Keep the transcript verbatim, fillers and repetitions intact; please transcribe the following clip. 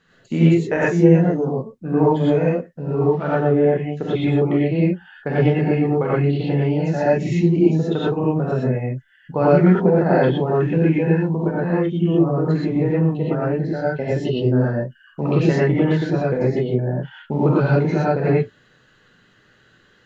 चीज ऐसी है ना, जो लोग जो है लोग अनअवेयर इन सब चीजों को लेके कहीं ना कहीं लोग पढ़े लिखे नहीं है, शायद इसीलिए इन सब चक्करों में फंस रहे हैं। गवर्नमेंट को पता है, जो पॉलिटिकल लीडर है उनको पता है कि जो नॉर्मल सिटीजन है उनके माइंड के साथ कैसे खेलना है, उनके सेंटिमेंट्स के साथ कैसे खेलना है, उनको घर के साथ कनेक्ट